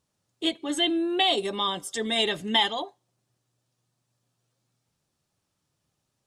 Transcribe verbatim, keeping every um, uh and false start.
It was a mega monster made of metal.